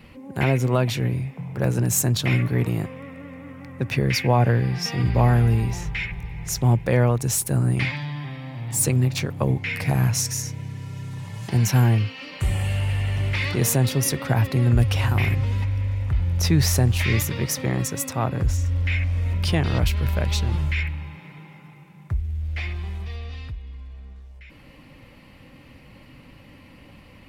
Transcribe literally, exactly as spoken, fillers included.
not as a luxury, but as an essential ingredient. The purest waters and barleys, small barrel distilling, signature oak casks, and time. The essentials to crafting the Macallan. Two centuries of experience has taught us. Can't rush perfection.